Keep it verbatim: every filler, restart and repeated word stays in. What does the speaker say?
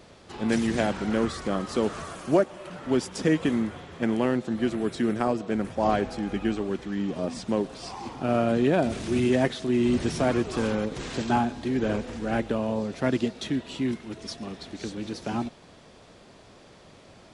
and then you have the no stun. So what was taken and learned from Gears of War two, and how has it been applied to the Gears of War three uh, smokes? Uh, yeah, we actually decided to, to not do that ragdoll or try to get too cute with the smokes, because we just found